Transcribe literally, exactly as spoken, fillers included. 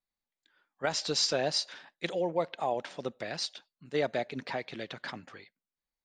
Rastus says it all worked out for the best, they are back in calculator country.